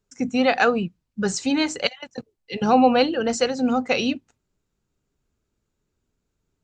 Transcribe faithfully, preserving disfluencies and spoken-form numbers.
كتيرة قوي، بس في ناس قالت ان هو ممل وناس قالت ان هو كئيب.